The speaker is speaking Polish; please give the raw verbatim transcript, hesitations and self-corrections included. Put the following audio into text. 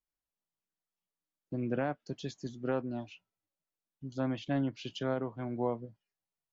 "Ten drab to czysty zbrodniarz!“ W zamyśleniu przyczyła ruchem głowy."